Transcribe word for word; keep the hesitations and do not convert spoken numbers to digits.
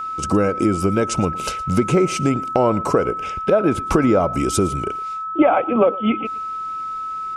grant is the next one. Vacationing on credit. That is pretty obvious, isn't it? Yeah, look, you,